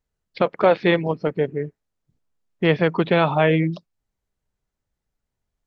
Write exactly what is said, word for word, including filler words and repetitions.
सबका सेम हो सके फिर। ये ऐसे कुछ है हाई।